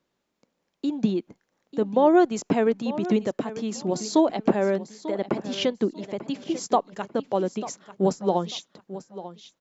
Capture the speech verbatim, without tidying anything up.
Indeed, the moral disparity between the parties was so apparent that a petition to effectively stop gutter politics was launched.